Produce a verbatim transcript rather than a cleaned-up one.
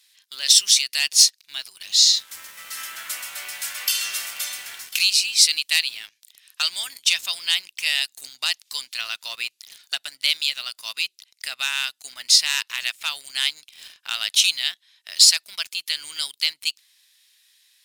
Les societats madures. Crisi sanitària. El món ja fa un any que combat contra la Covid. La pandèmia de la Covid, que va començar ara fa un any a la Xina, s'ha convertit en un autèntic